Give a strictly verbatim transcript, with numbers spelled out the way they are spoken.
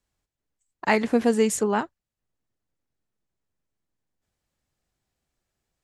Aí ele foi fazer isso lá?